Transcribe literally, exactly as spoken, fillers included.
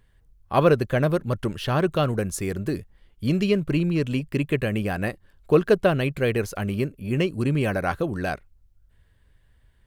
அவரது கணவர் மற்றும் ஷாருக்கானுடன் சேர்ந்து இந்தியன் பிரீமியர் லீக் கிரிக்கெட் அணியான கொல்கத்தா நைட் ரைடர்ஸ் அணியின் இணை உரிமையாளராக உள்ளார்.